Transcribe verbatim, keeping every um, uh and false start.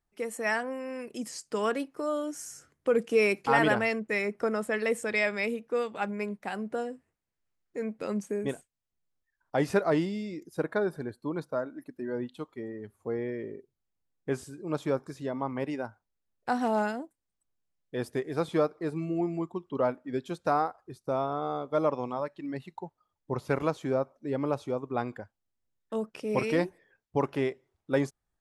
que sean históricos, porque Ah, mira, claramente conocer la historia de México a mí me encanta. mira, Entonces, ahí, cer- ahí cerca de Celestún está el que te había dicho que fue, es una ciudad que se llama Mérida. ajá, Este, esa ciudad es muy, muy cultural y de hecho está, está galardonada aquí en México por ser la ciudad, le llaman la ciudad blanca. ok, ¿Por qué? Porque la